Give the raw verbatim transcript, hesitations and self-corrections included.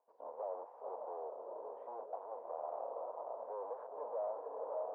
אבל שיר אהבה ולך תדע